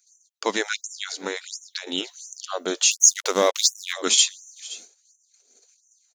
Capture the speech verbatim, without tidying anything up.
powiem z mojej studni, aby ci dyskutowała gości.